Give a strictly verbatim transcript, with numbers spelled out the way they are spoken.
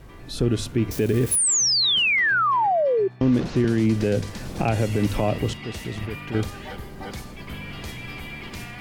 so to speak, that if the atonement theory that I have been taught was Christus Victor,